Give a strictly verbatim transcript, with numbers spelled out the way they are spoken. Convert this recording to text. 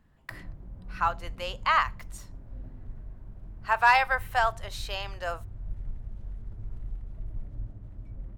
How did they act? Have I ever felt ashamed of